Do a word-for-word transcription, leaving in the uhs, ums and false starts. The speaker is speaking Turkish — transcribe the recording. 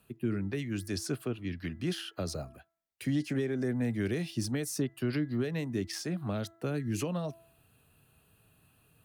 sektöründe yüzde sıfır virgül bir azaldı. TÜİK verilerine göre hizmet sektörü güven endeksi Mart'ta yüz on altı